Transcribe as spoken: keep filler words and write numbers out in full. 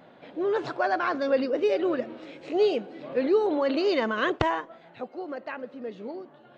نضحكوا على بعضنا نوليو. هذه الأولى. اثنين، اليوم ولينا معناتها حكومة تعمل في مجهود